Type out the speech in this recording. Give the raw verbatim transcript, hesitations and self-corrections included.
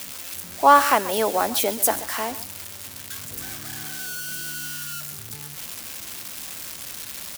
花还没有完全展开。